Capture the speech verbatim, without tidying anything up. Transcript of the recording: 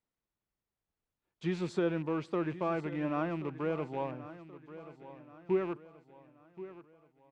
Jesus said in verse thirty-five again, I am the bread of life. Whoever